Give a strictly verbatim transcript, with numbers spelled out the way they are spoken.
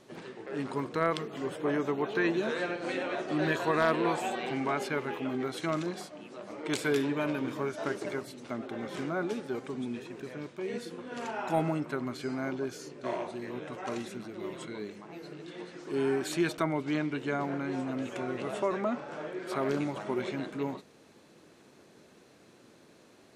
encontrar los cuellos de botella y mejorarlos con base a recomendaciones que se derivan de mejores prácticas tanto nacionales de otros municipios en el país como internacionales de, de otros países de la O C D E. Eh, sí estamos viendo ya una dinámica de reforma, sabemos por ejemplo